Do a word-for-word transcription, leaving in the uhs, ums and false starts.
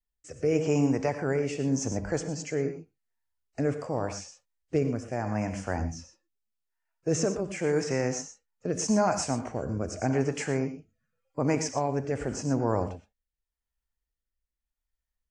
the baking, the decorations, and the Christmas tree, and of course, being with family and friends. The simple truth is that it's not so important what's under the tree, what makes all the difference in the world.